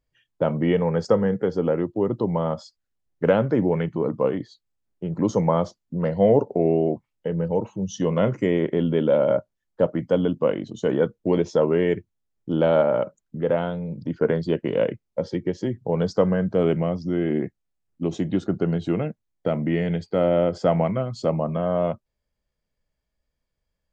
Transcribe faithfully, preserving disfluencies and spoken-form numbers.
También, honestamente, es el aeropuerto más grande y bonito del país. Incluso más mejor o eh, mejor funcional que el de la capital del país. O sea, ya puedes saber la gran diferencia que hay. Así que sí, honestamente, además de los sitios que te mencioné, también está Samaná. Samaná